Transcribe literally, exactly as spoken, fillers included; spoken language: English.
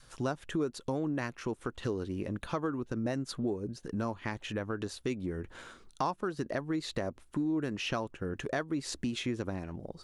Left to its own natural fertility and covered with immense woods that no hatchet ever disfigured, offers at every step food and shelter to every species of animals.